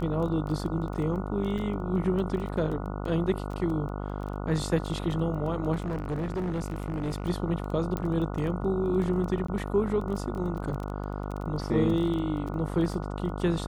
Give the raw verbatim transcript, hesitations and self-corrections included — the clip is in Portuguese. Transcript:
final do, do segundo tempo e o Juventude, cara, ainda que, que o, as estatísticas não mostram uma grande dominância do Fluminense, principalmente por causa do primeiro tempo, o Juventude buscou o jogo no segundo, cara. Não foi, não foi isso que, que as